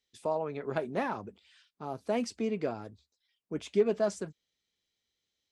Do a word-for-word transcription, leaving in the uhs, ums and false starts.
following it right now, but uh, thanks be to God, which giveth us the